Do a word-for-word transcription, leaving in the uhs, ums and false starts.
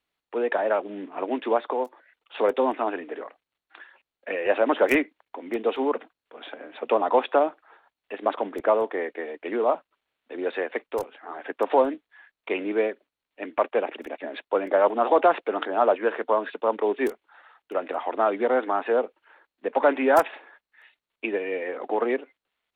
puede caer algún algún chubasco, sobre todo en zonas del interior. Eh, ya sabemos que aquí, con viento sur, pues eh, sobre todo en la costa, es más complicado que, que, que llueva, debido a ese efecto, a efecto Foehn, que inhibe en parte las precipitaciones. Pueden caer algunas gotas, pero en general las lluvias que puedan, se puedan producir durante la jornada de viernes van a ser de poca entidad y de ocurrir